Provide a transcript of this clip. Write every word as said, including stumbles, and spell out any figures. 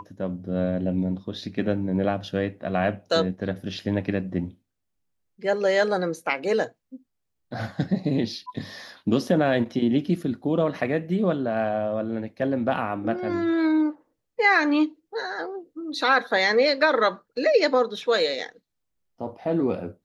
طب آه، لما نخش كده ن- نلعب شوية ألعاب ت- طب ترفرش لنا كده الدنيا. يلا يلا انا مستعجلة. ماشي. بص أنا أنت ليكي في الكورة والحاجات دي ولا ولا نتكلم بقى عامة؟ مم، يعني آه، مش عارفة يعني جرب ليا برضو شوية يعني. طب حلو قوي.